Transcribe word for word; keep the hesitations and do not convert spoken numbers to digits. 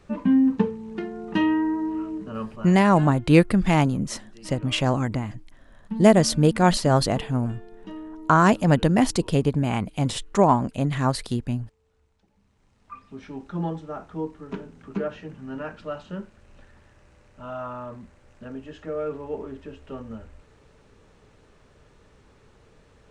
"Now, my dear companions," said Michel Ardan, "let us make ourselves at home. I am a domesticated man and strong in housekeeping." We shall come on to that chord pro progression in the next lesson. Um, let me just go over what we've just done there.